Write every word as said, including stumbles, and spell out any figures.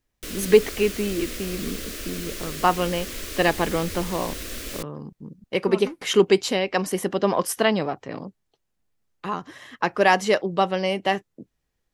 zbytky té bavlny, teda pardon, toho, um, jakoby těch šlupiček a musí se potom odstraňovat, jo. A akorát, že u bavlny ta,